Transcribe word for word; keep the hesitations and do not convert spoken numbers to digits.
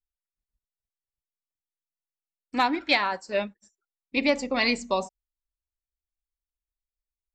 No, mi piace. Mi piace come risposta.